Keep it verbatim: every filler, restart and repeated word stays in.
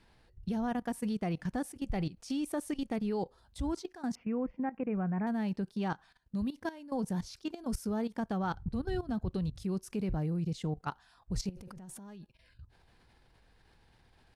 柔らかすぎたり硬すぎたり小さすぎたりを長時間使用しなければならないときや、飲み会の座敷での座り方はどのようなことに気をつければよいでしょうか。教えてください。